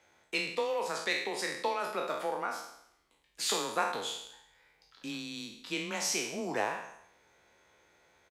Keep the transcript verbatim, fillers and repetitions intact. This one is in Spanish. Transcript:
en todos los aspectos, en todas las plataformas, son los datos. Y ¿quién me asegura